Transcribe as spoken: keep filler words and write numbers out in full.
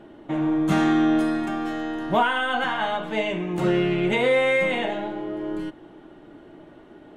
while I've been waiting.